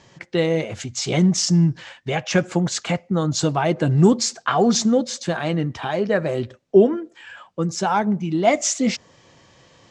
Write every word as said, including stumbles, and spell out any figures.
Effizienzen, Wertschöpfungsketten und so weiter nutzt, ausnutzt für einen Teil der Welt um und sagen, die letzte